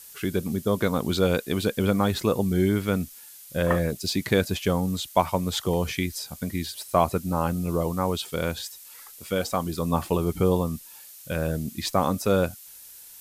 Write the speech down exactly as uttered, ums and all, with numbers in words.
didn't we, Doug? And it was a it was a, it was a nice little move, and uh, to see Curtis Jones back on the score sheet. I think he's started nine in a row now as first. The first time he's done that for Liverpool, and um, he's starting to